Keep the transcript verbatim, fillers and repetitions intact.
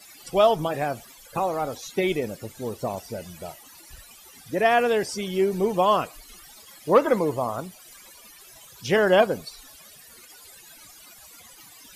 twelve might have Colorado State in it before it's all said and done. Get out of there, C U. Move on. We're going to move on. Jared Evans.